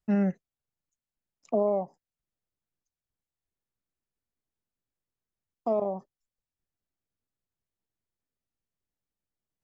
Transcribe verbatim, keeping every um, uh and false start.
امم. اه. اه.